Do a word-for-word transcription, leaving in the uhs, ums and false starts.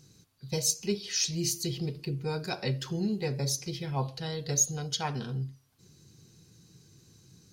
Westlich schließt sich mit Gebirge Altun der westliche Hauptteil des Nanshan an.